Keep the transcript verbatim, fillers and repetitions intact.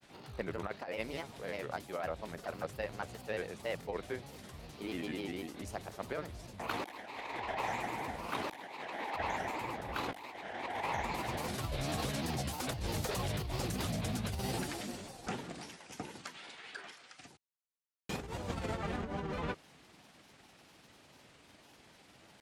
tener una academia, eh, ayudar a fomentar más, más este, este deporte y, y, y sacar campeones.